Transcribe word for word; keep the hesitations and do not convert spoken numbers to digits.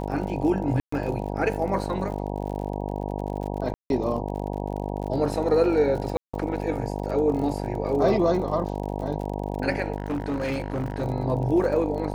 عندي جول مهمه قوي. عارف عمر سمره؟ اكيد اه عمر سمره ده اللي تصدر قمه ايفرست، اول مصري واول ايوه ايوه عارف. انا كان كنت ايه كنت مبهور قوي بعمر